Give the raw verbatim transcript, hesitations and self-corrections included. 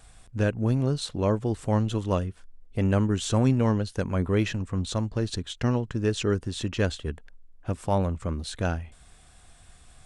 that wingless larval forms of life, in numbers so enormous that migration from some place external to this earth is suggested, have fallen from the sky.